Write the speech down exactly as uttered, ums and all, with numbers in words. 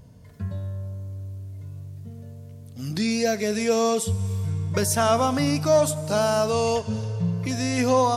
Un día que Dios besaba mi costado y dijo